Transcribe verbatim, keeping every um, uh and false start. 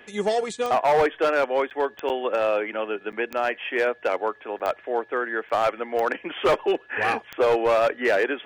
You've always done it? I've always done it. I've always worked till, uh, you know, the, the midnight shift. I work till about four thirty or five in the morning. So, wow. so uh, yeah, it is